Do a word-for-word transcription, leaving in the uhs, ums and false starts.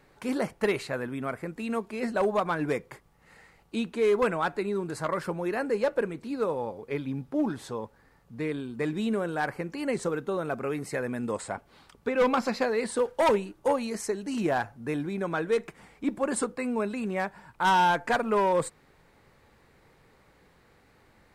que es la estrella del vino argentino, que es la uva Malbec, y que, bueno, ha tenido un desarrollo muy grande y ha permitido el impulso del, del vino en la Argentina y sobre todo en la provincia de Mendoza. Pero más allá de eso, hoy, hoy es el día del vino Malbec, y por eso tengo en línea a Carlos